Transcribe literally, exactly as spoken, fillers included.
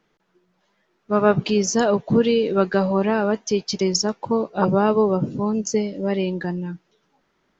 bababwiza ukuri bagahora batekereza ko ababo bafunze barengana